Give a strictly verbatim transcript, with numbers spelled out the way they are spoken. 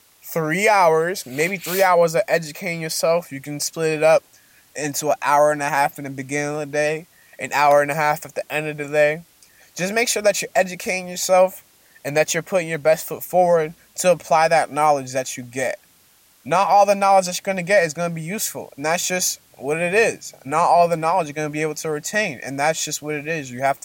three hours, maybe three hours of educating yourself. You can split it up into an hour and a half in the beginning of the day, an hour and a half at the end of the day. Just make sure that you're educating yourself and that you're putting your best foot forward to apply that knowledge that you get. Not all the knowledge that you're going to get is going to be useful, and that's just what it is. Not all the knowledge you're going to be able to retain, and that's just what it is. You have to